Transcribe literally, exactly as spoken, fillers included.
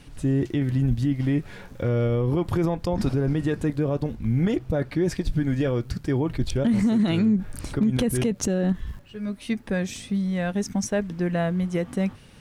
Evelyne Biegler, euh, représentante de la médiathèque de Radon, mais pas que. Est-ce que tu peux nous dire euh, tous tes rôles que tu as dans cette euh, une, communauté ? Une casquette. Euh... Je m'occupe, je suis responsable de la médiathèque